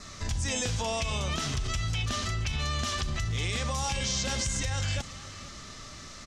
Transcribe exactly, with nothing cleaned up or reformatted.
телефон и больше всех